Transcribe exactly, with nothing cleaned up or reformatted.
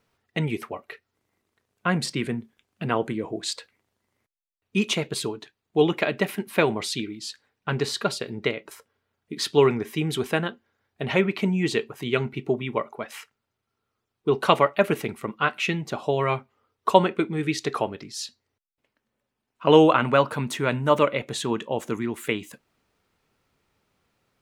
in youth work. I'm Stephen, and I'll be your host. Each episode will look at a different film or series and discuss it in depth, exploring the themes within it and how we can use it with the young people we work with. We'll cover everything from action to horror, comic book movies to comedies. Hello and welcome to another episode of The Real Faith.